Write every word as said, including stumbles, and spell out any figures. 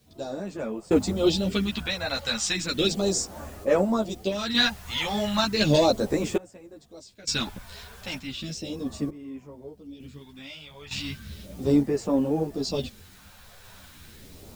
Da Anja, o seu time hoje não foi muito bem, né, Natan? seis a dois, mas é uma vitória e uma derrota. Tem chance ainda de classificação? Tem, tem chance ainda. O time jogou o primeiro jogo bem. Hoje veio um pessoal novo, um pessoal de